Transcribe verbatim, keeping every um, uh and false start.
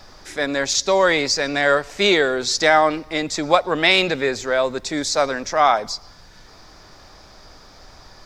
and their stories and their fears down into what remained of Israel, the two southern tribes.